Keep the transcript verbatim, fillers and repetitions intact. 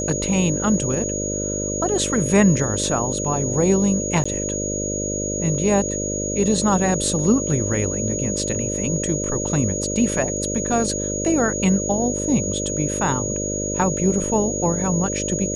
attain unto it, let us revenge ourselves by railing at it. And yet, it is not absolutely railing against anything to proclaim its defects, because they are in all things to be found, how beautiful or how much to be